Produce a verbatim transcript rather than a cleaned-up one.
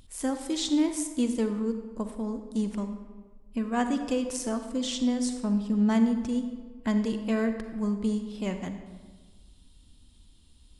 Selfishness is the root of all evil. Eradicate selfishness from humanity, and the earth will be heaven.